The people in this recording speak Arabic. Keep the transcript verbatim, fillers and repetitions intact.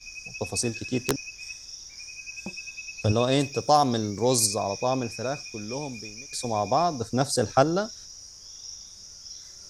وتفاصيل كتير كده. فاللي هو ايه، انت طعم الرز على طعم الفراخ كلهم بيميكسوا مع بعض في نفس الحله.